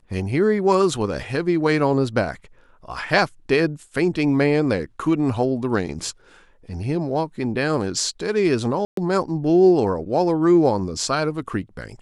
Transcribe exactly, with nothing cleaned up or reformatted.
And here he was with a heavy weight on his back, a half-dead, fainting man that couldn't hold the reins, and him walking down as steady as an old mountain bull or a wallaroo on the side of a creek bank.